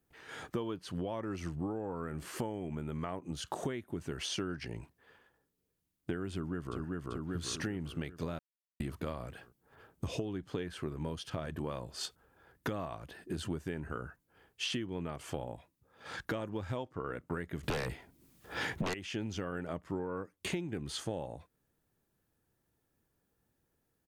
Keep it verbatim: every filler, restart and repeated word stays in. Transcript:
Though its waters roar and foam and the mountains quake with their surging, there is a river, a river, a river whose streams river, make glad the city of God, the holy place where the Most High dwells. God is within her. She will not fall. God will help her at break of day. Nations are in uproar. Kingdoms fall.